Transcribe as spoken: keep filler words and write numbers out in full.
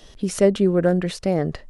He said you would understand.